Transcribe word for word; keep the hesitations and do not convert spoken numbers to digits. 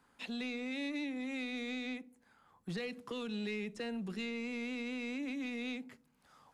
حليت وجاي تقول لي تنبغيك